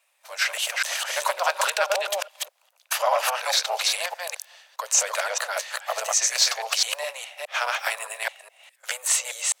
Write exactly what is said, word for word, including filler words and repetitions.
Voll schlecht. Dann kommt noch ein dritter Punkt. Frauen haben Östrogen. Gott sei Dank. Aber diese Östrogene haben einen, wenn sie